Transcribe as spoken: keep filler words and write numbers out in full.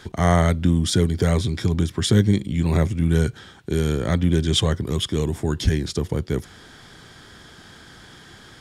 I do seventy thousand kilobits per second. You don't have to do that. Uh, I do that just so I can upscale to four K and stuff like that.